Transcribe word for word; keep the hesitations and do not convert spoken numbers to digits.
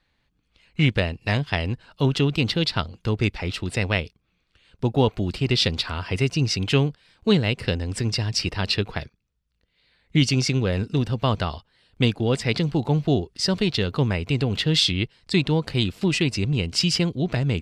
日本、南韩、欧洲电车厂都被排除在外。不过补贴的审查还在进行中，未来可能增加其他车款。日经新闻路透报道，美国财政部公布，消费者购买电动车时，最多可以付税减免七千五百美